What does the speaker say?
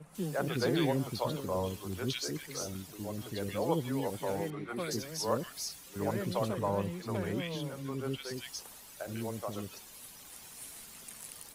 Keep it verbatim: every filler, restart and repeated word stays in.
Yeah, today we want to talk about logistics, and we want to get an overview of how logistics works. We want to talk about innovation in logistics, and we want to